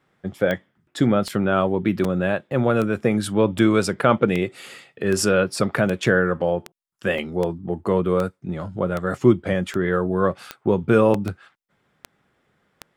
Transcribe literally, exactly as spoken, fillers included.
In fact, two months from now, we'll be doing that. And one of the things we'll do as a company is uh, some kind of charitable thing. We'll we'll go to a you know whatever a food pantry, or we'll we'll build